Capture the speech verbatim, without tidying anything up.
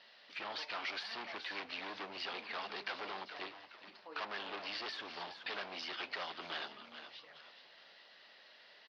Confiance, car je sais que tu es Dieu de miséricorde et ta volonté, comme elle le disait souvent, est la miséricorde même.